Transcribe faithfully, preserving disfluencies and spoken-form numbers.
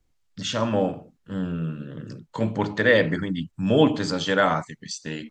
diciamo, mh, comporterebbe, quindi molto esagerate queste